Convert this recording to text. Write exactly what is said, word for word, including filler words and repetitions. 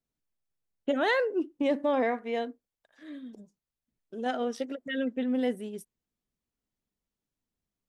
كمان يا نهار ابيض. لا هو شكله فعلا فيلم لذيذ.